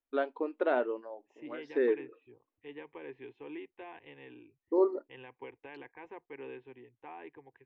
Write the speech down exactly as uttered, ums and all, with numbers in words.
la encontraron o Sí, cómo es ella el apareció, ella apareció solita en el, sola? en la puerta de la casa, pero desorientada y como que